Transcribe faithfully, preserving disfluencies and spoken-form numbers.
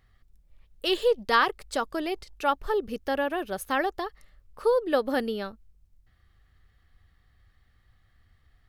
ଏହି dark chocolate truffle ଭିତରର ରସାଳତା ଖୁବ୍ ଲୋଭନୀୟ।